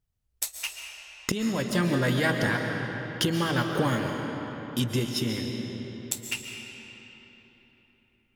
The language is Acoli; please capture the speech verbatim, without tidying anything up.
Tin wacamo layata ki malakwang idye ceng.